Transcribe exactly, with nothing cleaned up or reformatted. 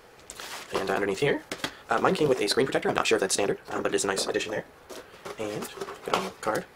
And uh, underneath here, uh, mine came with a screen protector. I'm not sure if that's standard, um, but it is a nice addition there. And got a card.